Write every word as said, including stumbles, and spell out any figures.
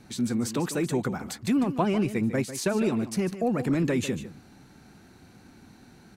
in the stocks they talk about. Do not buy anything based solely on a tip or recommendation.